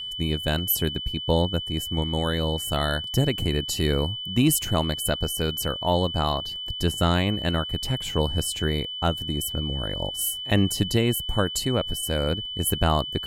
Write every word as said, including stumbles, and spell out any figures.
the events or the people that these memorials are dedicated to, these Trail Mix episodes are all about the design and architectural history of these memorials. And today's part two episode is about the